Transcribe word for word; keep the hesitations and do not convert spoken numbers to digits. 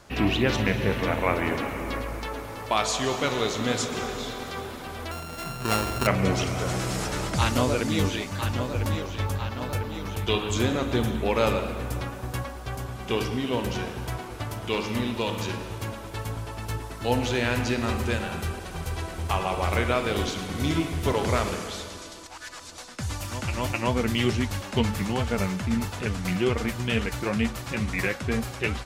Entusiasme per la ràdio. Passió per les mescles. La música. Another Music. Another Music. Another Music. Dotzena temporada. dos mil onze. dos mil dotze. onze anys en antena. A la barrera dels mil programes. Another Music continua garantint el millor ritme electrònic en directe els